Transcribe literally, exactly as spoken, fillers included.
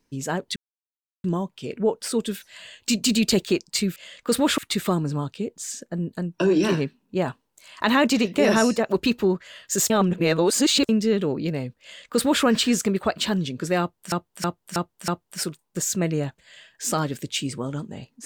out to market? What sort of did did you take it to? Because what to farmers markets and and oh yeah you know, yeah. And how did it go? Yes. How would that, were people suspecting they were also shaded, or you know? Because wash run cheese can be quite challenging because they are, they are, they are, they are the sort of the smellier side of the cheese world, aren't they?